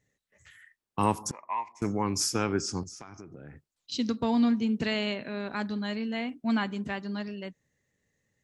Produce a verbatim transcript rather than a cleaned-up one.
After after one service on Saturday. Și după unul dintre uh, adunările, una dintre adunările